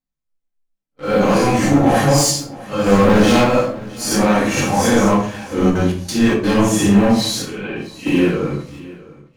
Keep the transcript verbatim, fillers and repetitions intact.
Euh, par exemple, du coup, en France, euh, bah, déjà, c'est dans la culture française, hein, euh, bah, tout ce qui est bienséance euh, et, euh,